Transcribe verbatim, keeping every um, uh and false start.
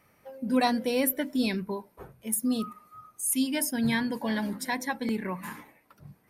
Durante este tiempo, Smith sigue soñando con la muchacha pelirroja.